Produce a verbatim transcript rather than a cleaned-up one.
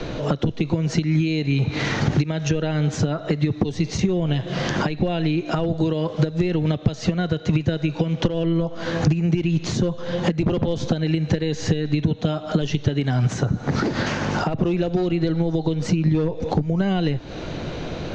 a tutti i consiglieri di maggioranza e di opposizione, ai quali auguro davvero un'appassionata attività di controllo, di indirizzo e di proposta nell'interesse di tutta la cittadinanza. Apro i lavori del nuovo Consiglio Comunale